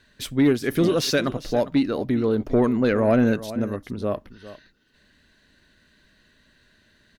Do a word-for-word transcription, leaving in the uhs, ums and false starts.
It's weird. It feels like they're setting up a plot beat that'll be really important later on, and it never comes up.